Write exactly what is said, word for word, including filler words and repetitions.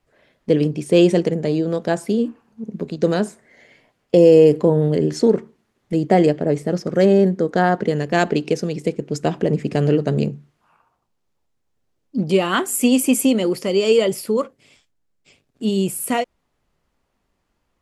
del veintiséis al treinta y uno casi, un poquito más, eh, con el sur de Italia para visitar Sorrento, Capri, Anacapri, que eso me dijiste que tú estabas planificándolo también. Ya, sí, sí, sí, me gustaría ir al sur y, ¿sabes?